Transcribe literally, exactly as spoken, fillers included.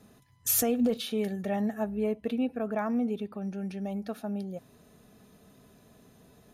Save the Children avvia i primi programmi di ricongiungimento familiare.